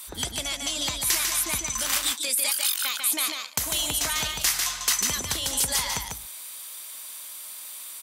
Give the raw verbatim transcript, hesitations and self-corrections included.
Looking at me like snack, snack, gonna eat this snack, smack. Queens right, now kings left.